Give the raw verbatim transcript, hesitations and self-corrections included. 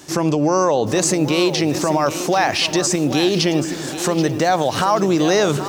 from the world, disengaging from our flesh, disengaging from the devil. How do we live